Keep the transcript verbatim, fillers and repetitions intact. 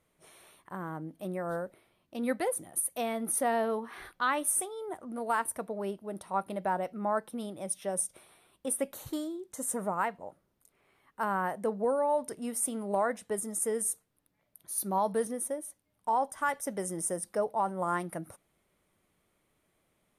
um, in your in your business. And so I seen the last couple of weeks when talking about it, marketing is just, it's the key to survival. Uh, the world, you've seen large businesses, small businesses, all types of businesses go online completely.